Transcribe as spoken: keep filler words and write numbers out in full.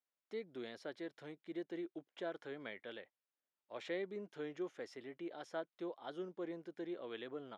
प्रत्येक दुयेंसाचेर थंय कितें तरी उपचार थंय मेळटले. अशेंय बीन थंय ज्यो फॅसिलिटी आसात त्यो आजून पर्यंत तरी अवेलेबल ना.